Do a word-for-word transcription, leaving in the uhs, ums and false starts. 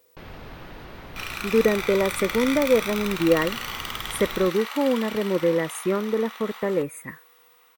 Durante la Segunda Guerra Mundial se produjo una remodelación de la fortaleza.